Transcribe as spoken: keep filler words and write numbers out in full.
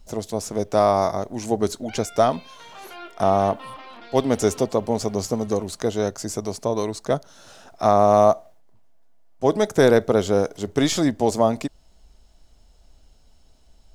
majstrovstvá sveta a už vôbec účasť tam. A poďme cez toto a potom sa dostaneme do Ruska, že ak si sa dostal do Ruska. A poďme k tej repre, že, že prišli pozvánky.